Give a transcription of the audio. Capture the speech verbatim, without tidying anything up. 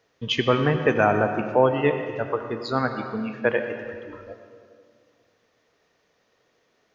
principalmente da latifoglie e da qualche zona di conifere ed betulle.